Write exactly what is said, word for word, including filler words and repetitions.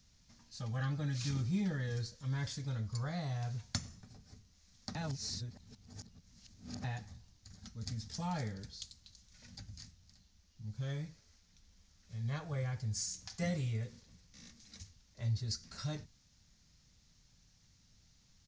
So what I'm going to do here is I'm actually going to grab that with these pliers, okay, and that way I can steady it and just cut